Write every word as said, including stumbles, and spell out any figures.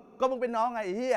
ก็มึงเป็นน้องไงไอ้เหี้ย